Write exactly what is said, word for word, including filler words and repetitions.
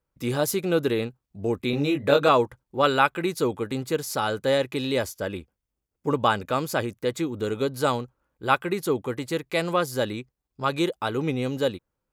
इतिहासीक नदरेन बोटींनी डग आउट वा लांकडी चौकटींचेर साल तयार केल्लीं आसतालीं, पूण बांदकाम साहित्याची उदरगत जावन लांकडी चौकटीचेर कॅनव्हास जाली, मागीर आल्युमिनियम जाली.